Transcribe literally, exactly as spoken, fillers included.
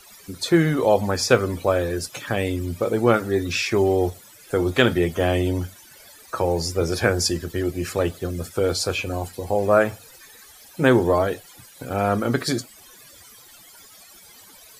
And two of my seven players came, but they weren't really sure if there was going to be a game, because there's a tendency for people to be flaky on the first session after the holiday. And they were right. Um, and because it's